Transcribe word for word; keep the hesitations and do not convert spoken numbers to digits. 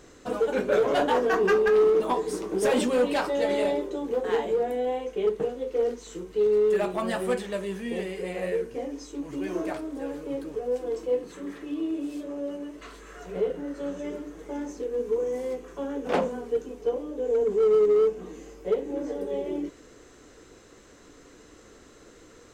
Non, ça jouait aux cartes derrière. C'est la première fois que je l'avais vu et, et on jouait aux cartes derrière autour.